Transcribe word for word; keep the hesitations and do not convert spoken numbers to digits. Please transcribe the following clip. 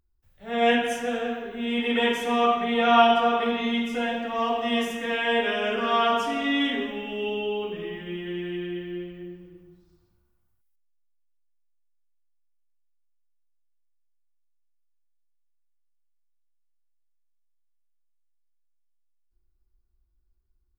Et idem ex hoc beata benedicent omnis generationes.